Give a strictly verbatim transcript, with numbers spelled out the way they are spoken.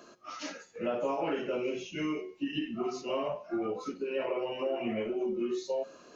La parole est à Monsieur Philippe Gosselin, pour soutenir l'amendement numéro deux cent.